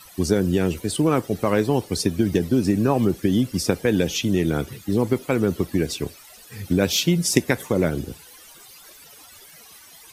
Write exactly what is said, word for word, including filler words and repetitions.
aux Indiens. Je fais souvent la comparaison entre ces deux. Il y a deux énormes pays qui s'appellent la Chine et l'Inde. Ils ont à peu près la même population. La Chine, c'est quatre fois l'Inde.